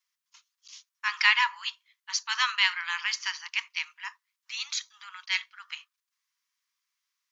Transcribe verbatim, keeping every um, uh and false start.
Encara avui es poden veure les restes d'aquest temple dins d'un hotel proper.